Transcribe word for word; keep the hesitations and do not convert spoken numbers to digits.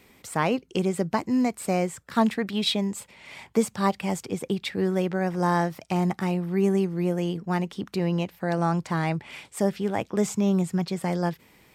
Site, it is a button that says contributions. This podcast is a true labor of love, and I really, really want to keep doing it for a long time. So if you like listening as much as I love